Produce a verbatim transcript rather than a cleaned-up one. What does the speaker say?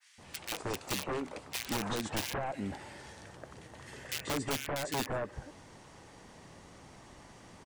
So it's complete with Briggs and Stratton. Briggs and Stratton Cup